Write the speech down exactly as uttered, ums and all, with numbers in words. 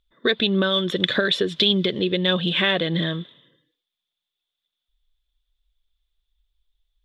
ripping moans and curses Dean didn't even know he had in him.